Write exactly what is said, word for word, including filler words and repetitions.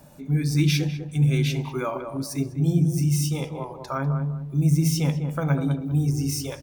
musician in Haitian Creole. We say musicien one more time. Musicien. Finally, musicien.